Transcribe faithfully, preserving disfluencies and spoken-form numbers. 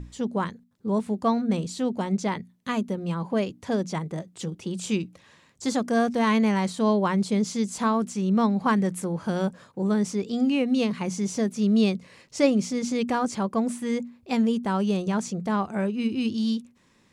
术馆罗浮宫美术馆展《爱的描绘》特展的主题曲。这首歌对艾内来说完全是超级梦幻的组合，无论是音乐面还是设计面，摄影师是高桥公司， M V 导演邀请到儿玉玉一，